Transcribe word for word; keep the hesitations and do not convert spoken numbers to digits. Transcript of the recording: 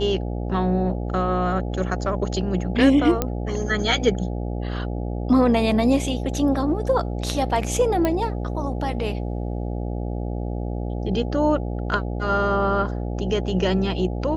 mau, eee, curhat soal kucingmu juga atau nanya-nanya aja nih? Mau nanya-nanya sih, kucing kamu tuh siapa aja sih namanya? Aku lupa deh. Jadi tuh, eee, tiga-tiganya itu